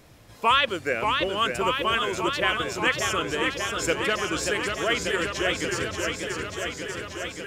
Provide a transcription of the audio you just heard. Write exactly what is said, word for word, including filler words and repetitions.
Five of them Five go on to the finals, which happens next Sunday, September the sixth, right here at Jenkinson.